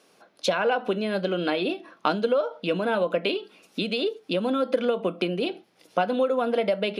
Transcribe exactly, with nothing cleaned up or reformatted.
చాలా పుణ్యనదులు ఉన్నాయి, అందులో యమున ఒకటి. ఇది యమునోత్రిలో పుట్టింది. పదమూడు వందల డెబ్బై